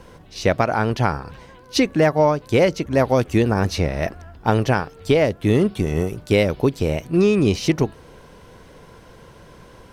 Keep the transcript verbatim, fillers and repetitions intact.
셰발 앙창 직래고 개 직래고 균낭체 앙창 개 둔둔 개 고개 니니 시죽